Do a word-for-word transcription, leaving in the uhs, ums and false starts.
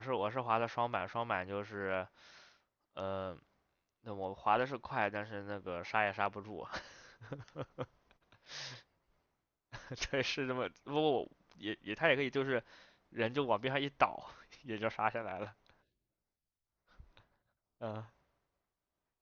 是我是滑的双板，双板就是，呃，那我滑的是快，但是那个刹也刹不住。对，是这么，不过也也他也可以就是人就往边上一倒，也就刹下来了。嗯。